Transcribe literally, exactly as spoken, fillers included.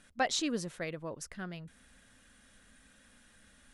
But she was afraid of what was coming.